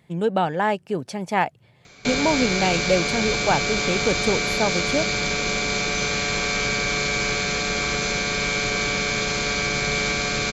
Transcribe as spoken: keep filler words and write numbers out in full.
nuôi bò lai kiểu trang trại. Những mô hình này đều cho hiệu quả kinh tế vượt trội so với trước.